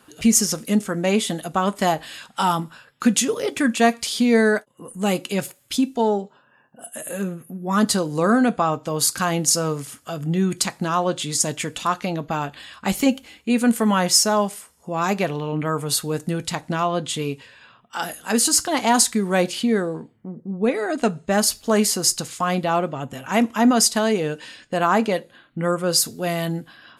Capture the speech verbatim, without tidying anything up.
pieces of information about that. Um, could you interject here, like if people uh, want to learn about those kinds of, of new technologies that you're talking about? I think even for myself, who I get a little nervous with new technology, uh, I was just going to ask you right here, where are the best places to find out about that? I, I must tell you that I get nervous when